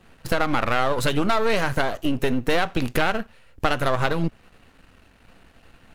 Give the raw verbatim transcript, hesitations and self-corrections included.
estar amarrado. O sea, yo una vez hasta intenté aplicar para trabajar en un